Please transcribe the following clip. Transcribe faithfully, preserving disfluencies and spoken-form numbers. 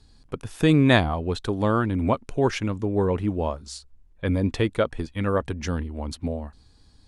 But the thing now was to learn in what portion of the world he was, and then take up his interrupted journey once more.